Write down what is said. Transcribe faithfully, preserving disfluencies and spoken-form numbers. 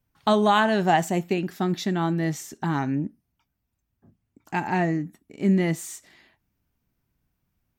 a lot of us, I think, function on this, um, uh, in this